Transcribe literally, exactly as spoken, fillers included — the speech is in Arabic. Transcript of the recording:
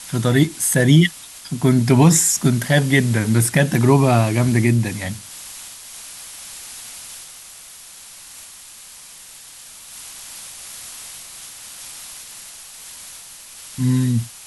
في طريق سريع. كنت بص كنت خايف جدا، بس كانت تجربة جامدة جدا يعني. امم